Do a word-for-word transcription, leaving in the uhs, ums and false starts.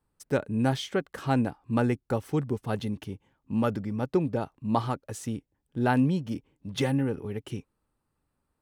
ꯅꯁꯔꯠ ꯈꯥꯟꯅ ꯃꯂꯤꯛ ꯀꯥꯐꯨꯔꯕꯨ ꯐꯥꯖꯤꯟꯈꯤ꯫ ꯃꯗꯨꯒꯤ ꯃꯇꯨꯡꯗ ꯃꯍꯥꯛ ꯑꯁꯤ ꯂꯥꯟꯃꯤꯒꯤ ꯖꯦꯅꯔꯦꯜ ꯑꯣꯏꯔꯛꯈꯤ꯫